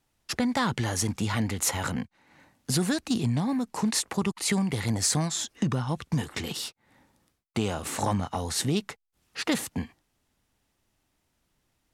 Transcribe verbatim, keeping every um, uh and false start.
Spendabler sind die Handelsherren. So wird die enorme Kunstproduktion der Renaissance überhaupt möglich. Der fromme Ausweg: Stiften.